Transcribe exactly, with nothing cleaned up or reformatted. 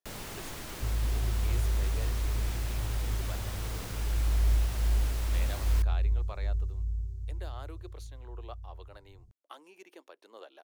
കാര്യങ്ങൾ പറയാത്തതും എന്റെ ആരോഗ്യ പ്രശ്നങ്ങളോടുള്ള അവഗണനയും അംഗീകരിക്കാൻ പറ്റുന്നതല്ല.